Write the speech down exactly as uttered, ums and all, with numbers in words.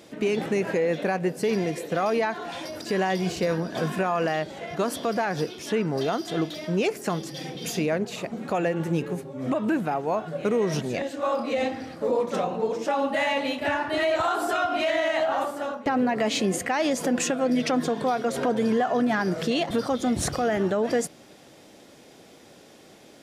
W pięknych, tradycyjnych strojach wcielali się w rolę gospodarzy, przyjmując lub nie chcąc przyjąć kolędników, bo bywało różnie. Huczą, buszą delikatnej osobie, osobie. Anna Gasińska, jestem przewodniczącą koła gospodyń Leonianki. Wychodząc z kolędą, to jest